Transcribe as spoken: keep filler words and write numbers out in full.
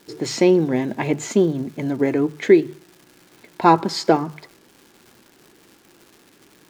was the same wren I had seen in the red oak tree. Papa stopped